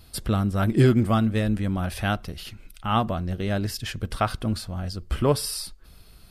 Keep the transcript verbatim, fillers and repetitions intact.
Plan sagen, irgendwann werden wir mal fertig. Aber eine realistische Betrachtungsweise plus